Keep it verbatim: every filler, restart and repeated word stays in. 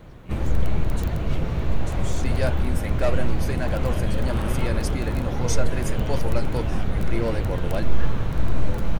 Silla quince en Cabra, en Lucena catorce en Doña Mencía, en Espiel, en Hinojosa trece en Pozo Blanco, en Priego de Córdoba.